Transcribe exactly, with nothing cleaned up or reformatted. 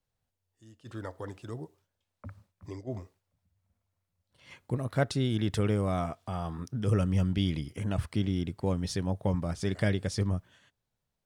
hii kitu inakuwa ni kidogo ni ngumu. Kuna wakati ilitolewa um, dola mia mbili. Nafikiri ilikuwa imesema kwamba serikali ikasema